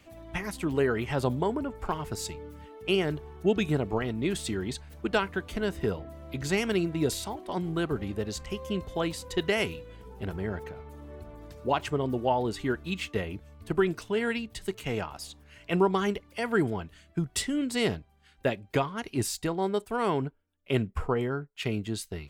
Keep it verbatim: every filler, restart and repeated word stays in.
Pastor Larry has a moment of prophecy, and we'll begin a brand new series with Doctor Kenneth Hill, examining the assault on liberty that is taking place today in America. Watchman on the Wall is here each day to bring clarity to the chaos and remind everyone who tunes in that God is still on the throne and prayer changes things.